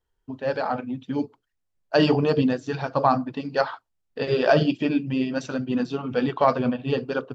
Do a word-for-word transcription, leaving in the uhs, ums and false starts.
متابع على اليوتيوب. اي اغنيه بينزلها طبعا بتنجح. آه، اي فيلم مثلا بينزله بيبقى ليه قاعده جماهيريه كبيره